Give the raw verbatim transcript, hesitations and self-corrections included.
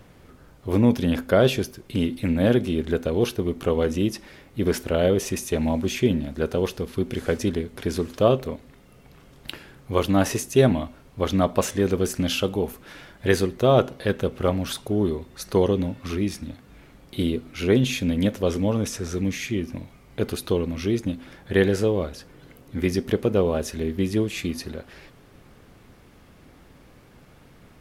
внутренних качеств и энергии для того, чтобы проводить и выстраивать систему обучения. Для того, чтобы вы приходили к результату, важна система, важна последовательность шагов. Результат – это про мужскую сторону жизни. И женщины нет возможности за мужчину эту сторону жизни реализовать в виде преподавателя, в виде учителя.